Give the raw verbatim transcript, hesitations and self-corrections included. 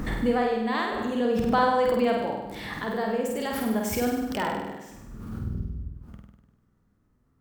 de Vallenar y el Obispado de Copiapó, a través de la Fundación Cáritas.